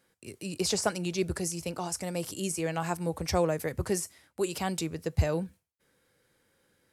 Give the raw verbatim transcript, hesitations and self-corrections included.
it's just something you do because you think, oh, it's going to make it easier and I'll have more control over it. Because what you can do with the pill